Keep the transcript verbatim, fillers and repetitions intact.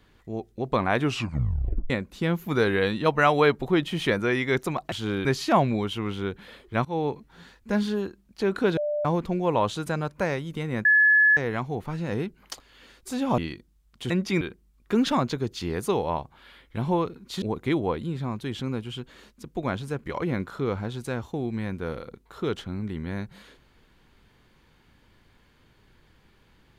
我我本来就是点天赋的人，要不然我也不会去选择一个这么是的项目，是不是？然后，但是这个课程，然后通过老师在那带一点点带，然后我发现，哎，自己好就安静的跟上这个节奏啊。然后，其实我给我印象最深的就是，这不管是在表演课还是在后面的课程里面。